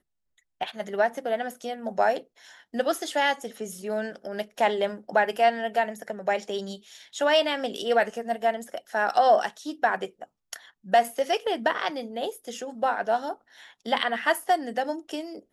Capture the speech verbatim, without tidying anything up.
إحنا دلوقتي كلنا ماسكين الموبايل، نبُص شوية على التلفزيون ونتكلم، وبعد كده نرجع نمسك الموبايل تاني، شوية نعمل إيه وبعد كده نرجع نمسك فآه أكيد بعدتنا. بس فكرة بقى إن الناس تشوف بعضها، لأ أنا حاسة إن ده ممكن